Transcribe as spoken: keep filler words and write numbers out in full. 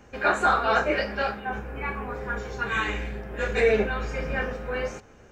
Casada, ¿cierto? Nos mira como están sus anales. Lo que no sé si después.